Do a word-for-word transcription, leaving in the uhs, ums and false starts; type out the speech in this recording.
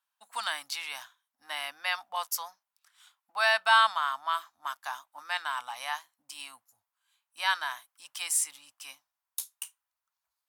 ukwu Naịjirịa na-eme mkpọtụ bụ ebe a ma ama maka omenala ya dị egwu ya na ike siri ike.